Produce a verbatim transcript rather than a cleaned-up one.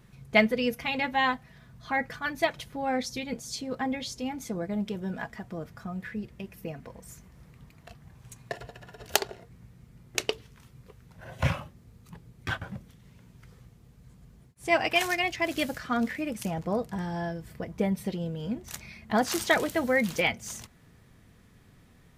Density is kind of a hard concept for students to understand, so we're going to give them a couple of concrete examples. So again, we're going to try to give a concrete example of what density means. Now let's just start with the word dense.